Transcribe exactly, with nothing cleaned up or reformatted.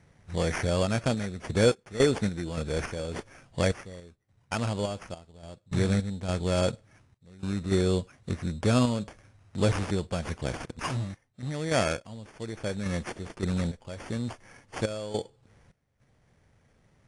voice show, and I thought maybe today, today was going to be one of those shows where I say, I don't have a lot to talk about. Do you have anything to talk about? Maybe you do. If you don't, let's just do a bunch of questions. Mm-hmm. And here we are, almost forty-five minutes just getting into questions. So